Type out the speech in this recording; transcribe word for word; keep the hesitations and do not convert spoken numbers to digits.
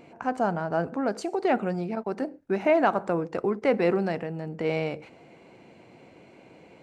하잖아. 난 몰라. 친구들이랑 그런 얘기 하거든? 왜 해외 나갔다 올 때, 올 때 메로나 이랬는데,